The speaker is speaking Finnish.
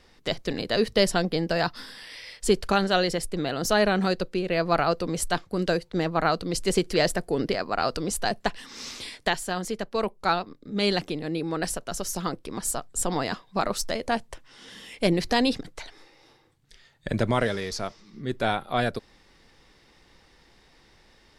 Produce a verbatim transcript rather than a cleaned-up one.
tehty niitä yhteishankintoja. Sitten kansallisesti meillä on sairaanhoitopiirien varautumista, kuntayhtymien varautumista ja sitten vielä sitä kuntien varautumista, että tässä on sitä porukkaa meilläkin jo niin monessa tasossa hankkimassa samoja varusteita, että en yhtään ihmettele. Entä Marja-Liisa, mitä ajatuksia?